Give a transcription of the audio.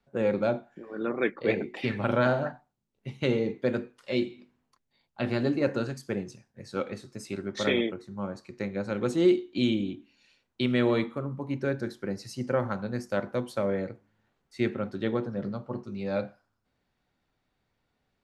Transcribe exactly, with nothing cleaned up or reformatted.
de verdad. No me lo recuerde. Eh, qué embarrada. Eh, pero, hey, al final del día todo es experiencia. Eso, eso te sirve para la Sí, próxima vez que tengas algo así. Y, y me voy con un poquito de tu experiencia, sí, trabajando en startups, a ver si de pronto llego a tener una oportunidad.